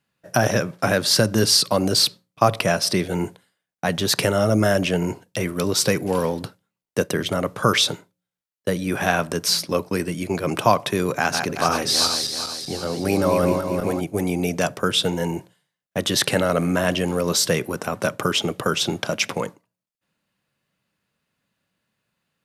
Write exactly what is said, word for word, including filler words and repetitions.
I have I have said this on this podcast even. I just cannot imagine a real estate world that there's not a person that you have that's locally that you can come talk to, ask advice, you know, lean on when you, when you need that person. And I just cannot imagine real estate without that person-to-person touch point.